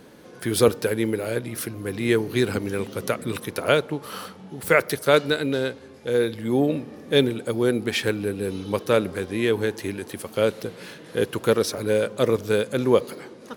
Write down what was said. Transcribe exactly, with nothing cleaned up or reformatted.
في وزارة التعليم العالي، في المالية وغيرها من القطاعات. وفي اعتقادنا أن اليوم آن الأوان باش المطالب هذه وهذه الاتفاقات تكرس على أرض الواقع.